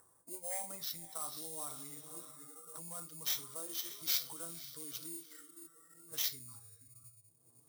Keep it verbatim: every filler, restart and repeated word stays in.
Um homem sentado ao ar livre, tomando uma cerveja e segurando dois livros acima.